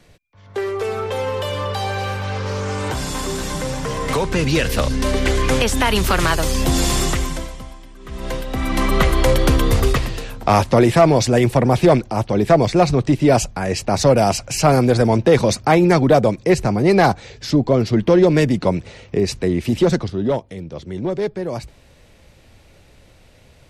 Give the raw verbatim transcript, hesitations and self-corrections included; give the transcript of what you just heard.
COPE Bierzo. Estar informado. Actualizamos la información, actualizamos las noticias a estas horas. Sant Andrés de Montejos ha inaugurado esta mañana su consultorio médico. Este edificio se construyó en dos mil nueve, pero hasta